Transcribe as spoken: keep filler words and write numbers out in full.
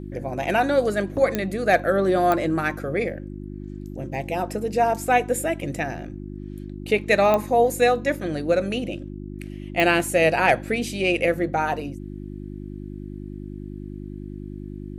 on that. And I knew it was important to do that early on in my career. Went back out to the job site the second time. Kicked it off wholesale differently with a meeting. And I said, I appreciate everybody's